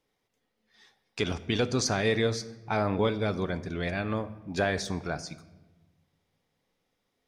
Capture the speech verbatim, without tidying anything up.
Que los pilotos aéreos hagan huelga durante el verano ya es un clásico.